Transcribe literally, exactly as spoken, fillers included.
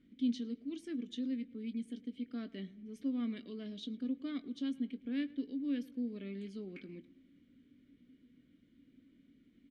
Закінчили курси, вручили відповідні сертифікати. За словами Олега Шинкарука, учасники проєкту обов'язково реалізовуватимуть